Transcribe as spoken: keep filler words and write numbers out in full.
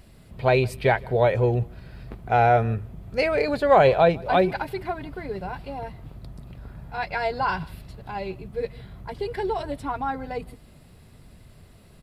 place, Jack Whitehall. Um, it, it was alright. I, I, I, think, I think I would agree with that, yeah. I, I laughed. I, but I think a lot of the time I related